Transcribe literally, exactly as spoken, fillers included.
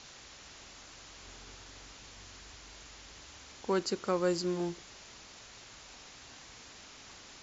котика возьму